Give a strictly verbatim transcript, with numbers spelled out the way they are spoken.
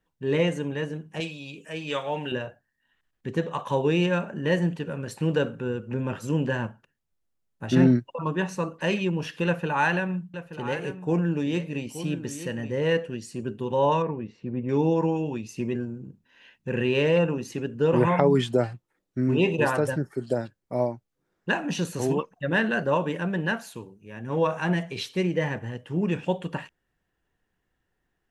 لازم لازم اي اي عملة بتبقى قوية لازم تبقى مسنودة ب- بمخزون ذهب. عشان كده امم. لما بيحصل اي مشكلة في العالم تلاقي كله يجري يسيب السندات ويسيب الدولار ويسيب اليورو ويسيب ال- الريال ويسيب الدرهم ويحوش دهب. امم. ويجري على يستثمر الذهب. في الدهب، اه. لا مش استثمار هو كمان، لا ده هو بيأمن نفسه. يعني هو انا اشتري ذهب هاتهولي حطه تحت